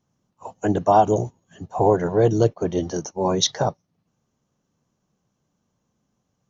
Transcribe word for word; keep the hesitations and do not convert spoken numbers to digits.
opened a bottle, and poured a red liquid into the boy's cup.